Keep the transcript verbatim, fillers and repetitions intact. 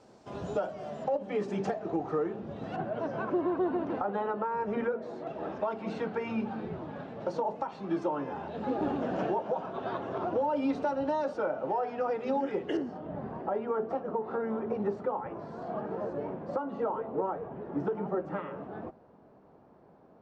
But obviously technical crew, and then a man who looks like he should be a sort of fashion designer. What, what, why are you standing there, sir? Why are you not in the audience? Are you a technical crew in disguise? Sunshine, right, he's looking for a tan.